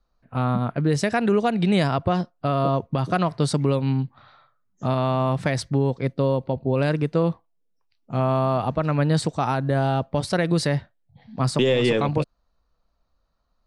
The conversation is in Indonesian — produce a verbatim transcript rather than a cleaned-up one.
Uh, biasanya kan dulu kan gini ya apa uh, bahkan waktu sebelum uh, Facebook itu populer gitu uh, apa namanya suka ada poster ya Gus ya masuk yeah, masuk yeah, kampus.